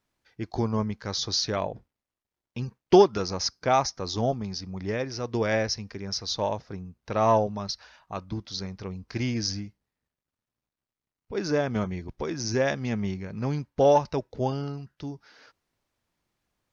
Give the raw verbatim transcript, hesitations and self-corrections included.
econômica social. Em todas as castas, homens e mulheres adoecem, crianças sofrem traumas, adultos entram em crise. Pois é, meu amigo, pois é, minha amiga, não importa o quanto